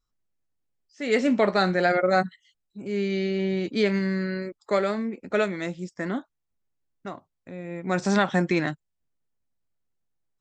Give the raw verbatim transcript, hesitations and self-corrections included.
Sí, es importante, la verdad. Y, y en Colombia, Colombia me dijiste, ¿no? No. Eh, bueno, estás en Argentina.